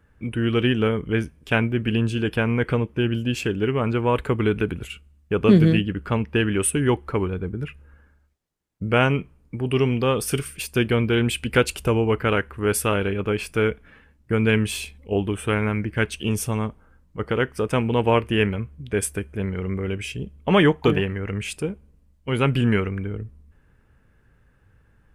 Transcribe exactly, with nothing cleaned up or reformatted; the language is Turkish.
duyularıyla ve kendi bilinciyle kendine kanıtlayabildiği şeyleri bence var kabul edebilir. Ya da hı hı. dediği gibi kanıtlayabiliyorsa yok kabul edebilir. Ben bu durumda sırf işte gönderilmiş birkaç kitaba bakarak vesaire ya da işte gönderilmiş olduğu söylenen birkaç insana bakarak zaten buna var diyemem. Desteklemiyorum böyle bir şeyi. Ama yok da evet. diyemiyorum işte. O yüzden bilmiyorum diyorum.